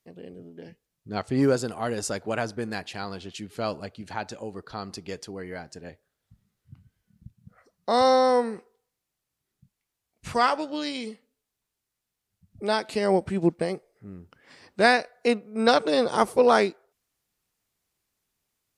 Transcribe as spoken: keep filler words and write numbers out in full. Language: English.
at the end of the day. Now, for you as an artist, like what has been that challenge that you felt like you've had to overcome to get to where you're at today? Um, probably not caring what people think. Hmm. That it nothing. I feel like